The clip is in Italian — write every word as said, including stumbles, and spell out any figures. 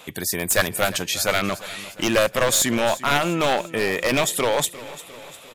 I presidenziali in Francia ci saranno il prossimo anno. Eh, è nostro ospite